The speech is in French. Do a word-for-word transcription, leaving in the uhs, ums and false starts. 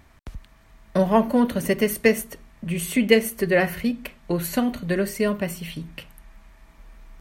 On rencontre cette espèce du sud-est de l'Afrique au centre de l'océan Pacifique.